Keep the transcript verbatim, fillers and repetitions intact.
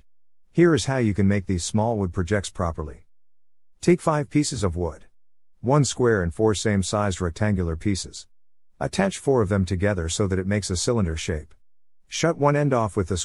Here is how you can make these small wood projects properly. Take five pieces of wood. One square and four same-sized rectangular pieces. Attach four of them together so that it makes a cylinder shape. Shut one end off with the